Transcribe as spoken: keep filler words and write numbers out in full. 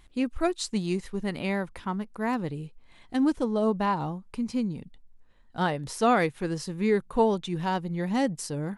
He approached the youth with an air of comic gravity, and with a low bow continued, "I am sorry for the severe cold you have in your head, sir.